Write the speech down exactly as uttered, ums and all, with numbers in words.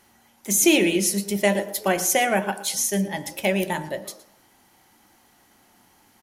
The series was developed by Sarah Hutchison and Kerry Lambert.